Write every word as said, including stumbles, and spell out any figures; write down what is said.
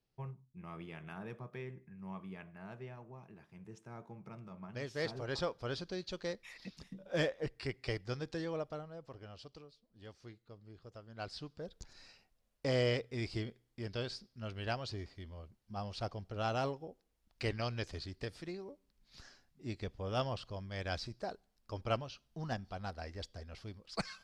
No había nada de papel, no había nada de agua, la gente estaba comprando a mano ¿Ves? ¿Ves? Por salva. eso, por eso te he dicho que, eh, que, que ¿dónde te llegó la paranoia? Porque nosotros, yo fui con mi hijo también al súper eh, y dije, y entonces nos miramos y dijimos, vamos a comprar algo que no necesite frío y que podamos comer así tal. Compramos una empanada y ya está, y nos fuimos.